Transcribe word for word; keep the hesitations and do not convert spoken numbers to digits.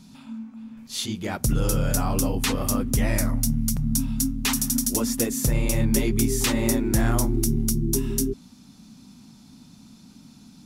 She got blood all over her gown. What's that saying they be saying now?